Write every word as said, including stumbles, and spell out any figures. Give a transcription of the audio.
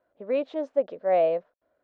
He reaches the grave,